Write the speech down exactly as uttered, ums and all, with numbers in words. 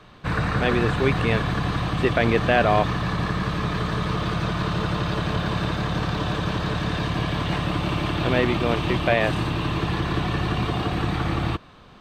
maybe this weekend. See if I can get that off. I may be going too fast.